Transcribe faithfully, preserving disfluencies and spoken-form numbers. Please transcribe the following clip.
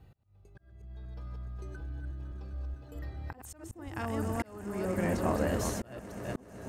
At some point, I will reorganize all this.